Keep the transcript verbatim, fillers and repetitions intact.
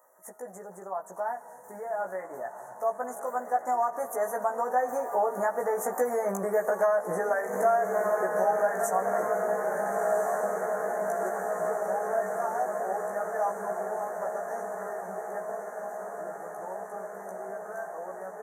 Fifty zero zero आ चुका है, तो ये ऑलरेडी है। तो अपन इसको बंद करते हैं वापस, जैसे बंद हो जाएगी। और यहाँ पे देख सकते हो ये इंडिकेटर का, ये लाइट का, ये फॉग लाइट सामने और यहाँ पे आप लोगों को हम बताते हैं इंडिकेटर, दोनों तरफ के इंडिकेटर है। और यहाँ पे